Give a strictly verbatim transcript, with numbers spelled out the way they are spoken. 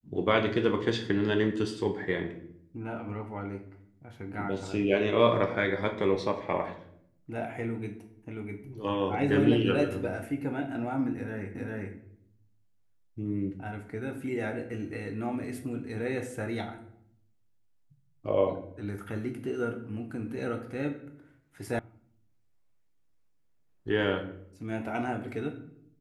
وبعد كده بكتشف ان انا نمت الصبح يعني. لا برافو عليك، اشجعك بس على ده. يعني اقرا حاجة حتى لو صفحة واحدة. لا حلو جدا، حلو جدا. اه عايز اقول لك جميلة. دلوقتي بقى في كمان انواع من القرايه القرايه مم. عارف كده، في إعر- ال- ال- نوع ما اسمه القرايه السريعه، اه. اللي تخليك تقدر ممكن تقرا كتاب في ساعه. يا. سمعت عنها قبل كده؟